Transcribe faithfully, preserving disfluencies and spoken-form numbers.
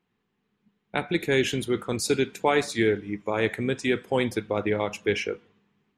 Applications were considered twice yearly by a committee appointed by the Archbishop.